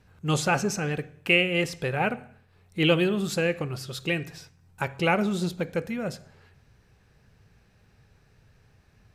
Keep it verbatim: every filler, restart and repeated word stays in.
nos hace saber qué esperar, y lo mismo sucede con nuestros clientes. Aclara sus expectativas.